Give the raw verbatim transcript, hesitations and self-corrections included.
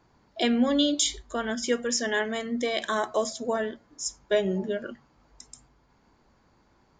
En Múnich conoció personalmente a Oswald Spengler.